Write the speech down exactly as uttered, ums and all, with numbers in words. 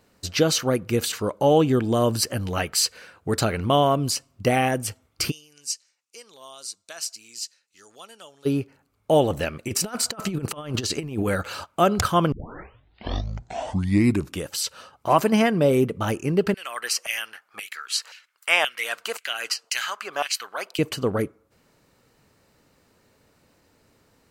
just right gifts for all your loves and likes. We're talking moms, dads, teens, in-laws, besties, your one and only, all of them. It's not stuff you can find just anywhere. Uncommon creative gifts, often handmade by independent artists and makers. And they have gift guides to help you match the right gift to the right